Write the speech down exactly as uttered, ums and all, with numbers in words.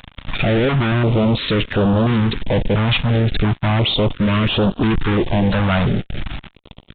However, Windsor remained operational through parts of March and April on the line.